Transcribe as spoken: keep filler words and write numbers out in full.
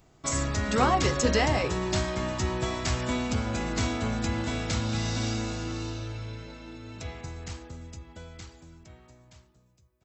Drive it today.